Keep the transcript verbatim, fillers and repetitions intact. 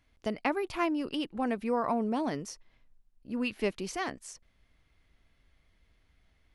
then every time you eat one of your own melons, you eat fifty cents.